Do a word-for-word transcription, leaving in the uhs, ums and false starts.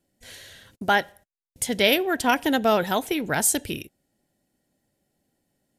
But today we're talking about healthy recipes.